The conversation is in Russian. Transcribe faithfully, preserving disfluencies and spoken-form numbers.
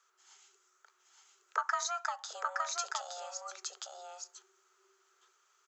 покажи, какие, покажи, мультики, какие есть. мультики есть.